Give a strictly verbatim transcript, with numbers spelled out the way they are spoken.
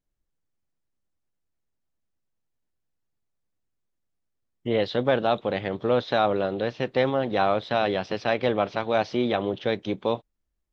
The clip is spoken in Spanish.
Y eso es verdad, por ejemplo, o sea, hablando de ese tema, ya, o sea, ya se sabe que el Barça juega así, ya muchos equipos